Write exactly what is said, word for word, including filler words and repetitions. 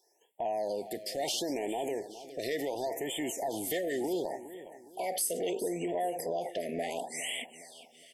Uh, depression and other behavioral health issues are very real. Absolutely, you are correct on that.